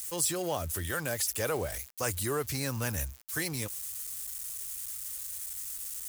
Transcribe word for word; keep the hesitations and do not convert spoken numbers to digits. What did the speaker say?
you'll want for your next getaway, like European linen, premium